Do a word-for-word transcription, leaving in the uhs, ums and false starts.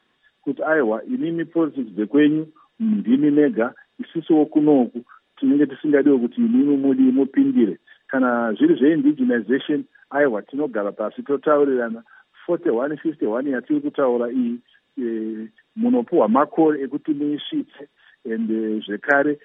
kuti aiwa inimi politics bekwenyu ndimi mega, isisiwo kunoku tinenge tisingadiwe kuti inimi mudi mupindire. Kana zviri zve-indigenization, aiwa tinogara pasi totaurirana forty-one fifty-one yatiri kutaura iyi, e, munopuwa makore ekuti muisvitse, ende zvekare